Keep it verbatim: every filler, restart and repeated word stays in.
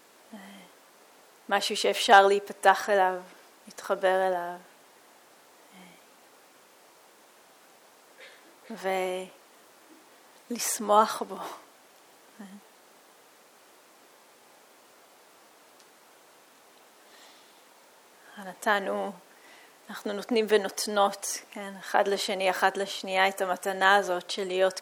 משהו שאפשר להיפתח אליו, להתחבר אליו. ולשמוח בו. נתנו, אנחנו נותנים ונותנות, כן, אחד לשני, אחת לשנייה, את המתנה הזאת של להיות